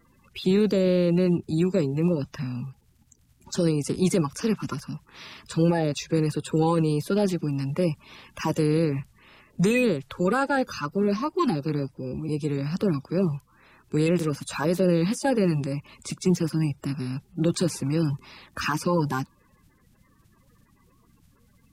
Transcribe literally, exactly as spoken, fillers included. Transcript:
비유되는 이유가 있는 것 같아요. 저는 이제 이제 막 차례받아서 정말 주변에서 조언이 쏟아지고 있는데 다들 늘 돌아갈 각오를 하고 나더라고 얘기를 하더라고요. 뭐 예를 들어서 좌회전을 했어야 되는데 직진 차선에 있다가 놓쳤으면 가서 나